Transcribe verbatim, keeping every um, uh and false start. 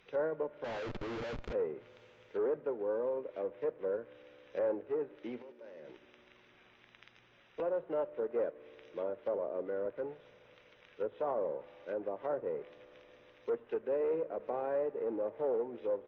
Terrible price we have paid to rid the world of Hitler and his evil man. Let us not forget, my fellow Americans, the sorrow and the heartache which today abide in the homes of